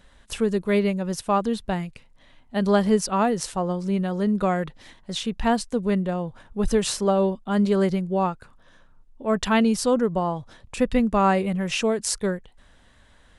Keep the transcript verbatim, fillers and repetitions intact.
through the grating of his father's bank, and let his eyes follow Lena Lingard as she passed the window with her slow, undulating walk, or Tiny Soderball tripping by in her short skirt.